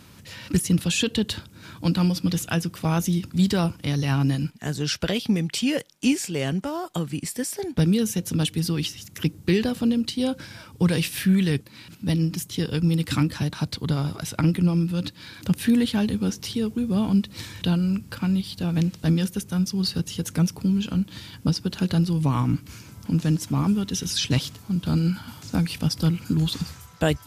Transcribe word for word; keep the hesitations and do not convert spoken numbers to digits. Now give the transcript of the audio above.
ein bisschen verschüttet. Und da muss man das also quasi wieder erlernen. Also Sprechen mit dem Tier ist lernbar, aber wie ist das denn? Bei mir ist es jetzt zum Beispiel so, ich kriege Bilder von dem Tier oder ich fühle, wenn das Tier irgendwie eine Krankheit hat oder es angenommen wird, da fühle ich halt über das Tier rüber und dann kann ich da, wenn bei mir ist das dann so, es hört sich jetzt ganz komisch an, aber es wird halt dann so warm. Und wenn es warm wird, ist es schlecht und dann sage ich, was da los ist. Bei